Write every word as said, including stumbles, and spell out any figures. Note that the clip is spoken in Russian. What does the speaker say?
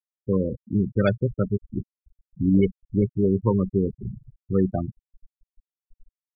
то ну, ты растешь, допустим, и если условно ты свои там